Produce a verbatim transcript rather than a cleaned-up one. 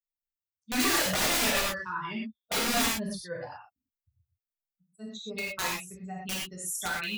You're good at learning it over time, but you're not going to screw it up. That's such good advice, because I think this starting